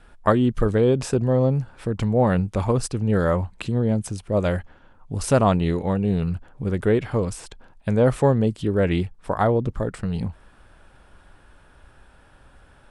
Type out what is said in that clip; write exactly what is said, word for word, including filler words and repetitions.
"Are ye purveyed?" said Merlin, "for tomorn the host of Nero, King Rience's brother, will set on you or noon with a great host, and therefore make you ready, for I will depart from you."